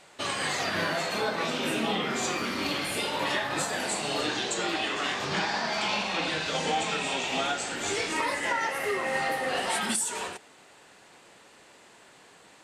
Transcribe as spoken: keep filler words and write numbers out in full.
Mission